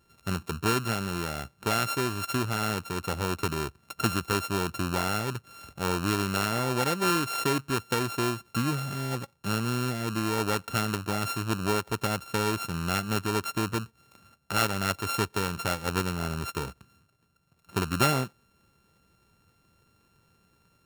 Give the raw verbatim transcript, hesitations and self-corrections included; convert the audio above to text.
And if the bridge on the uh, glasses is too high, it's, it's a whole to-do. Is your face a little too wide or really narrow? Whatever shape your face is, do you have any idea what kind of glasses would work with that face and not make it look stupid? I don't have to sit there and try everything out in the store. But if you don't,